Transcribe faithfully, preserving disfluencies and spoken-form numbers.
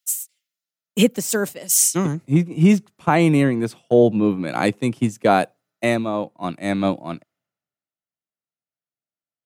hit the surface. All right. He he's pioneering this whole movement. I think he's got ammo on ammo on